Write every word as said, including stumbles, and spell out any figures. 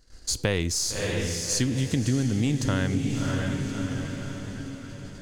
space. space. See what you can do in the meantime.